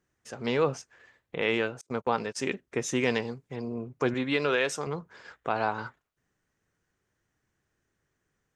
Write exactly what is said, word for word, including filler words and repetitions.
mis amigos, ellos me puedan decir que siguen en, en, pues viviendo de eso, ¿no? Para